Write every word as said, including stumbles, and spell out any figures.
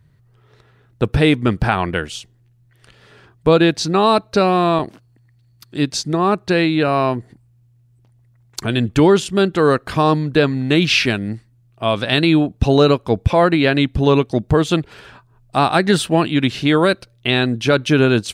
The Pavement Pounders. But it's not uh, it's not a uh, an endorsement or a condemnation of any political party, any political person. Uh, I just want you to hear it and judge it at its